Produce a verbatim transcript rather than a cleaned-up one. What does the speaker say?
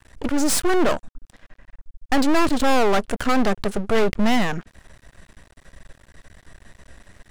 It was a swindle, and not at all like the conduct of a great man.